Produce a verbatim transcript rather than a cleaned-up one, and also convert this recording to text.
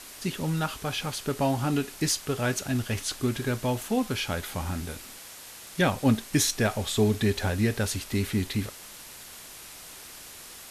sich um Nachbarschaftsbebauung handelt, ist bereits ein rechtsgültiger Bauvorbescheid vorhanden. Ja, und ist der auch so detailliert, dass ich definitiv